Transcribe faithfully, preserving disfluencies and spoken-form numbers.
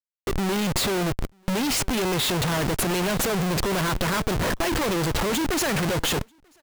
need to meet the emission targets. I mean, that's something that's going to have to happen. I thought it was a thirty percent reduction.